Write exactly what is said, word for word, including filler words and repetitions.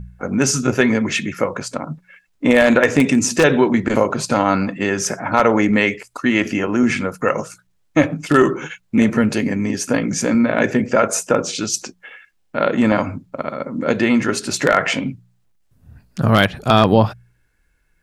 And this is the thing that we should be focused on. And I think instead what we've been focused on is how do we make create the illusion of growth through name printing and these things. And I think that's that's just, uh, you know, uh, a dangerous distraction. All right. Uh, well,